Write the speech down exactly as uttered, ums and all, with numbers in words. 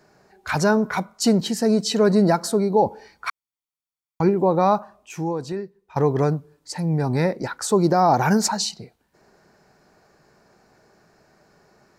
가장 값진 희생이 치러진 약속이고 결과가 주어질 바로 그런 생명의 약속이다라는 사실이에요.